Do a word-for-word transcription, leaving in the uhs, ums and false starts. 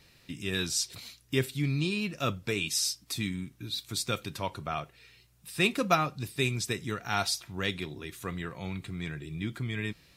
is if you need a base to for stuff to talk about, think about the things that you're asked regularly from your own community, new community.